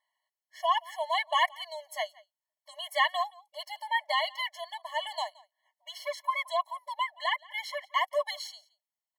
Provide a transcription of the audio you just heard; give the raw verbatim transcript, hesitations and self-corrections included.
সব সময় বাড়তি নুন চাই। তুমি জানো এটা তোমার ডায়েটের জন্য ভালো নয়, বিশেষ করে যখন তোমার ব্লাড প্রেশার এত বেশি।